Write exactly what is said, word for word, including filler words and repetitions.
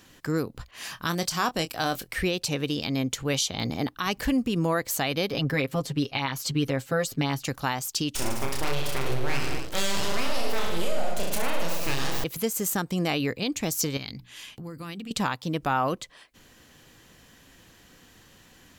group on the topic of creativity and intuition. And I couldn't be more excited and grateful to be asked to be their first masterclass teacher. If this is something that you're interested in, we're going to be talking about